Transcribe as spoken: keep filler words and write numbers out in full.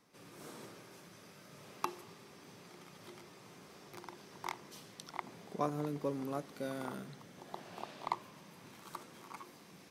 Qua thang lên con lát ca